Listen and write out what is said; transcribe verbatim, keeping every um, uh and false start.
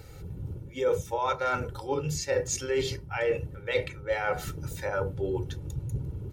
Wir fordern grundsätzlich ein Wegwerfverbot.